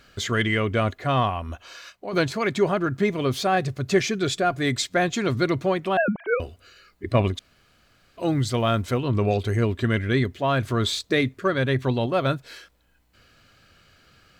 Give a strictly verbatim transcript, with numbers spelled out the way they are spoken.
radio dot com. More than twenty-two hundred people have signed a petition to stop the expansion of Middle Point Landfill. Republic owns the landfill in the Walter Hill community, applied for a state permit April eleventh.